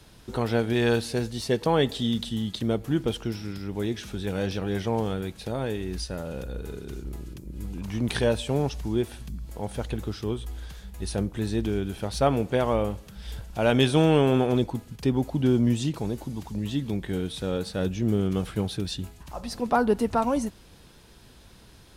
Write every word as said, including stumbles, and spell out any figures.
Quand j'avais seize dix-sept ans et qui, qui, qui m'a plu parce que je, je voyais que je faisais réagir les gens avec ça et ça, euh, d'une création, je pouvais en faire quelque chose et ça me plaisait de, de faire ça. Mon père, euh, à la maison, on, on écoutait beaucoup de musique, on écoute beaucoup de musique, donc euh, ça, ça a dû me, m'influencer aussi. Alors, puisqu'on parle de tes parents, ils étaient...